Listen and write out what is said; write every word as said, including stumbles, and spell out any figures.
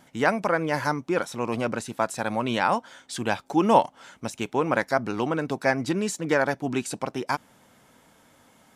yang perannya hampir seluruhnya bersifat seremonial, sudah kuno, meskipun mereka belum menentukan jenis negara republik seperti apa.